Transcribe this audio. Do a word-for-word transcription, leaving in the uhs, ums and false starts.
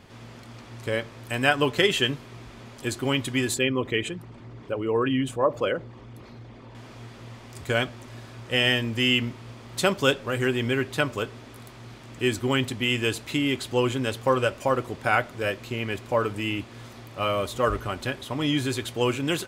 Okay, and that location is going to be the same location that we already used for our player. Okay, and the template right here, the emitter template, is going to be this P explosion that's part of that particle pack that came as part of the uh, starter content. So I'm going to use this explosion. There's